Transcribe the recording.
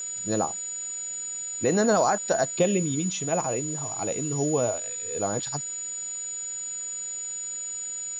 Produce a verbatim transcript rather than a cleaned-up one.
نلعب. لان انا لو قعدت اتكلم يمين شمال على ان على ان هو لو ما عملش حاجه